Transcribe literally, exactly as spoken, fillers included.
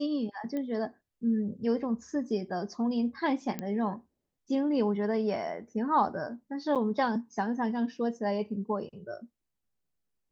新颖啊，就觉得嗯有一种刺激的丛林探险的这种经历，我觉得也挺好的。但是我们这样想一想，这样说起来也挺过瘾的。